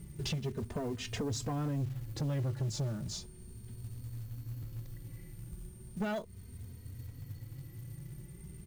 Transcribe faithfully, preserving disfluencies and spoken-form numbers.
strategic approach to responding to labor concerns? Well,